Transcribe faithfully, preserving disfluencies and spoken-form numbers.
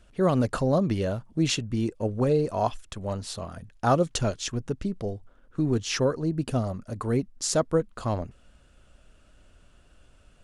Here on the Columbia, we should be away off to one side, out of touch with the people who would shortly become a great separate colony.